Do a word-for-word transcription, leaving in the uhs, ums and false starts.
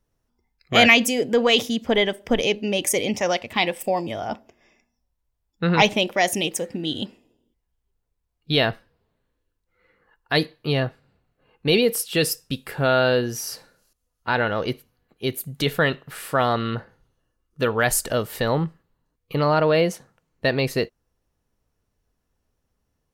Right. And I do, the way he put it, of put it makes it into like a kind of formula, mm-hmm. I think resonates with me. Yeah. I, yeah. Maybe it's just because, I don't know, it, it's different from the rest of film in a lot of ways. That makes it